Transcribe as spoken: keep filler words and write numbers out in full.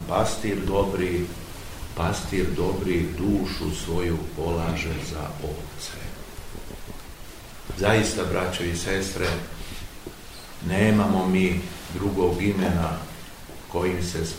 Pastir dobri, pastir dobri dušu svoju polaže za ovce. Zaista, braćo i sestre, nemamo mi drugog imena kojim se